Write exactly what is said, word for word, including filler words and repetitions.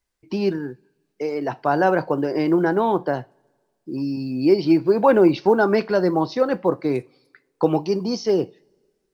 repetir, eh, las palabras cuando en una nota. Y y fue bueno, y fue una mezcla de emociones porque, como quien dice